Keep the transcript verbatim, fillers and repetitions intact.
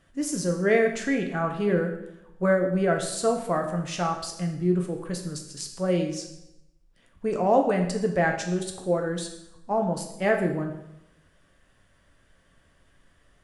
This is a rare treat out here, where we are so far from shops and beautiful Christmas displays. We all went to the bachelor's quarters, almost everyone.